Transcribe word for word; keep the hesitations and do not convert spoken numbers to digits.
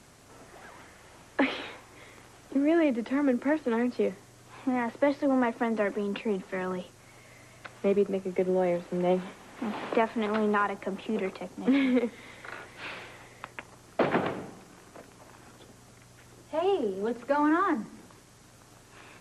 You're really a determined person, aren't you? Yeah, especially when my friends aren't being treated fairly. Maybe you'd make a good lawyer someday. Definitely not a computer technician. Hey, what's going on?